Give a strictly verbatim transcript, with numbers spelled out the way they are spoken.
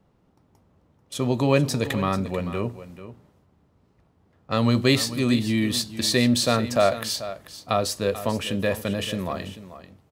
So we'll go into the command window, and we'll basically use the same syntax as the function definition line.